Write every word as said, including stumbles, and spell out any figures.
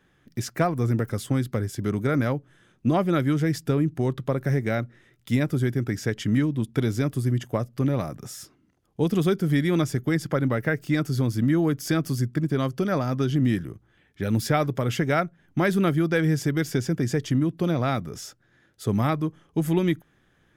Escala das embarcações para receber o granel: nove navios já estão em porto para carregar quinhentas e oitenta e sete mil dos trezentos e vinte e quatro toneladas. Outros oito viriam na sequência para embarcar quinhentas e onze mil oitocentas e trinta e nove toneladas de milho. Já anunciado para chegar, mais um navio deve receber sessenta e sete mil toneladas. Somado, o volume